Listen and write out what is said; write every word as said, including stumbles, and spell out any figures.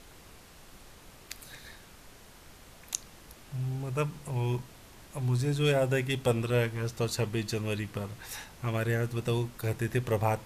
मतलब वो मुझे जो याद है कि पंद्रह अगस्त और छब्बीस जनवरी पर हमारे यहाँ तो बताओ कहते थे प्रभात